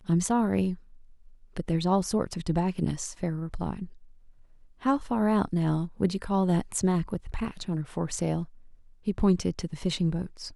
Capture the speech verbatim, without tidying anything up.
"I'm sorry, but there's all sorts of tobacconists," Farrah replied. "How far out, now, would you call that smack with the patch on her foresail?" He pointed to the fishing boats.